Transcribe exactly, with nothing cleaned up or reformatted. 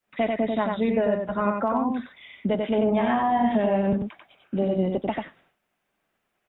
très, très chargé de, de rencontres, de plénières, euh, de, de, de parties